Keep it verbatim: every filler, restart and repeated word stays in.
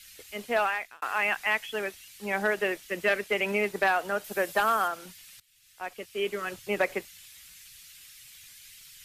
until I, I actually was, you know, heard the, the devastating news about Notre Dame uh, Cathedral and you know, like